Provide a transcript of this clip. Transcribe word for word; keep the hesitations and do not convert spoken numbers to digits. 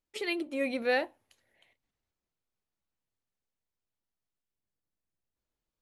hoşuna gidiyor gibi.